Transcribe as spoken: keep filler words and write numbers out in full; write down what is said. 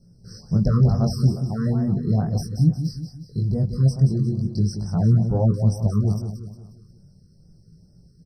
Und damit hast du ein, ja, es gibt, in der Preiskategorie gibt es kein Board, was damit